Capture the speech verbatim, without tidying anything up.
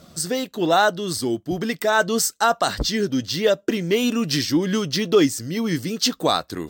veiculados ou publicados a partir do dia primeiro de julho de dois mil e vinte e quatro.